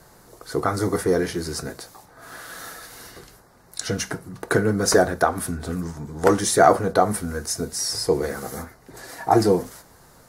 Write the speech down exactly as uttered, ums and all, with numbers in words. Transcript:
So ganz so gefährlich ist es nicht. Sonst können wir es ja nicht dampfen. Dann wollte ich es ja auch nicht dampfen, wenn es nicht so wäre. Also,